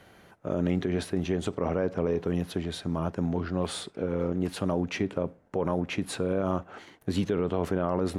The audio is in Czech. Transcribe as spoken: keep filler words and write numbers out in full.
Není to, že jste že něco prohrajete, ale je to něco, že se máte možnost něco naučit a ponaučit se a vzít to do toho finále